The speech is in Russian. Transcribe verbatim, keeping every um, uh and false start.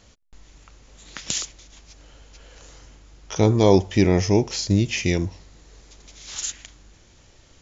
канал пирожок с ничем